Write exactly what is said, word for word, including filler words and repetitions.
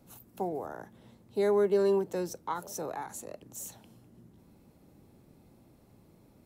four. Here we're dealing with those oxo acids.